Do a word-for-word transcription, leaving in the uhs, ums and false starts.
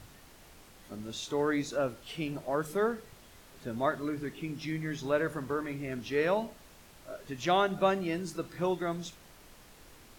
From the stories of King Arthur to Martin Luther King Junior's letter from Birmingham jail, uh, to John Bunyan's The Pilgrim's